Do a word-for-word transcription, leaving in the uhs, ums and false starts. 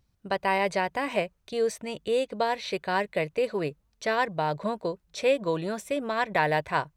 बताया जाता है कि उसने एक बार शिकार करते हुए चार बाघों को छह गोलियों से मार डाला था।